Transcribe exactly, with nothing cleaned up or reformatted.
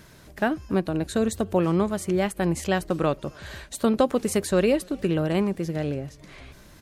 με τον εξόριστο Πολωνό βασιλιά Στανισλάς τον Πρώτο, στον τόπο της εξορίας του, τη Λορένη της Γαλλίας.